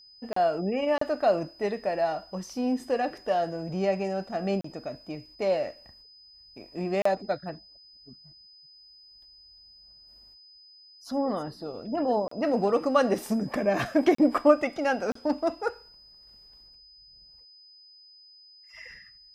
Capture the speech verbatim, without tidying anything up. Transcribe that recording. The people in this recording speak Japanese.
なんかウェアとか売ってるから推しインストラクターの売り上げのためにとかって言ってウェアとか買っそうなんですよ。でも、でもご、ろくまんで済むから健康的なんだと思う。